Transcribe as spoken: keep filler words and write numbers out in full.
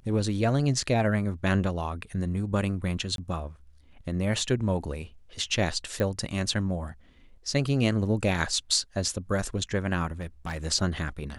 There was a yelling and scattering of Bandalog in the new budding branches above, and there stood Mowgli, his chest filled to answer more, sinking in little gasps as the breath was driven out of it by this unhappiness.